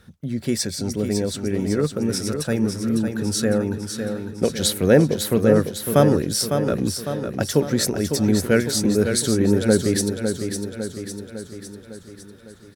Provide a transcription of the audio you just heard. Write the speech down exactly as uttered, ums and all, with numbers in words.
U K citizens living elsewhere in Europe, and this is a time of real concern, not just for them, but for their families. Um, I talked recently to Neil Ferguson, the historian who's now based